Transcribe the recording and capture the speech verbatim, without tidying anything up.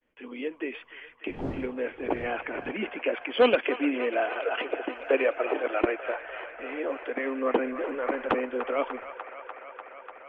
contribuyentes que cumplen unas determinadas características, que son las que pide la, la agencia tributaria para hacer la renta, eh, obtener una renta, una renta mediante de trabajo